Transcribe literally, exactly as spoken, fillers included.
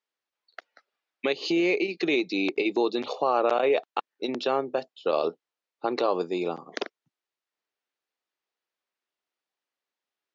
Mae hi ei gredu ei fod yn chwarae ar injan betrol pan gafodd ei ladd.